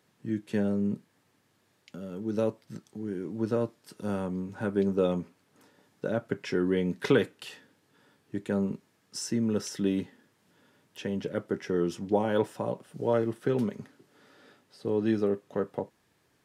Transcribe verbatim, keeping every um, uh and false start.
you can uh, without without um, having the the aperture ring click, you can seamlessly change apertures while while filming. So these are quite popular.